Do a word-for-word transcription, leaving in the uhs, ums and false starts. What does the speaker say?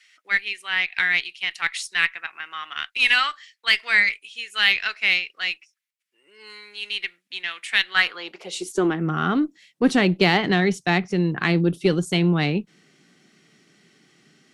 where he's like, all right, you can't talk smack about my mama, you know, like where he's like, okay, like mm, you need to, you know, tread lightly because she's still my mom, which I get and I respect. And I would feel the same way.